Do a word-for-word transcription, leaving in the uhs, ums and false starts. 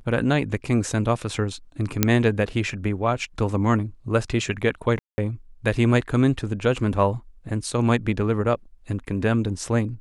But at night the king sent officers, and commanded that he should be watched till the morning, lest he should get quite away, that he might come into the judgment hall, and so might be delivered up, and condemned and slain.